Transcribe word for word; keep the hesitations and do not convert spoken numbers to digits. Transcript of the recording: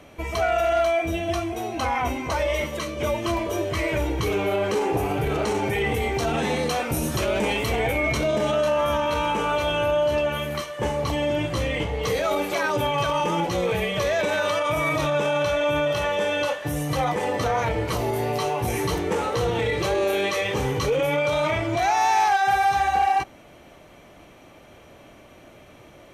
Những màn bay chung chung tiếng cười mà đường đi tới ngân trời yêu thương, như tình yêu trao cho người yêu trong gian khổ đời đời thương nhớ.